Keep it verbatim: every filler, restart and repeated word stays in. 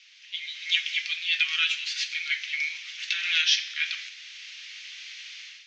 и не, не, не доворачивался спиной к нему. Вторая ошибка – это